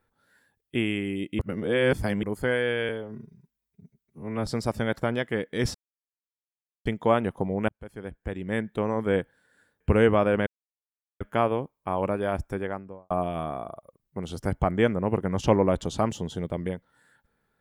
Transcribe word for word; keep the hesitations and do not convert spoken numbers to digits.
Y, y me, me produce una sensación extraña que es cinco años como una especie de experimento, ¿no? De prueba de mercado, ahora ya esté llegando a... Bueno, se está expandiendo, ¿no? Porque no solo lo ha hecho Samsung, sino también